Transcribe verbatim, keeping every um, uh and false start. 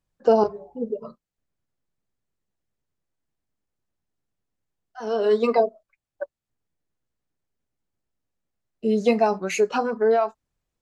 的，是的，呃，应该应该不是，他们不是要